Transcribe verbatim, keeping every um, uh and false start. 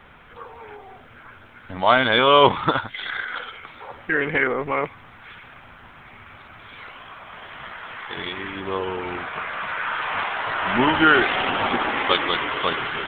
Am I in Halo? You're in Halo, Mo. Halo. Move your... Like, like, like...